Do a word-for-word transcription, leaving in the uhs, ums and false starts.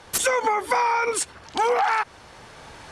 Super fans!